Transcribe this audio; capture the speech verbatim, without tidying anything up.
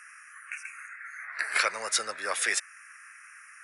可能我真的比较废。